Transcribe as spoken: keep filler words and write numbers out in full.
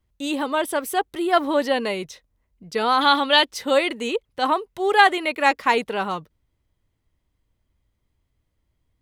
ई हमर सबसँ प्रिय भोजन अछि, जँ अहाँ हमरा छोड़ि दी तँ हम पूरा दिन एकरा खाइत रहब।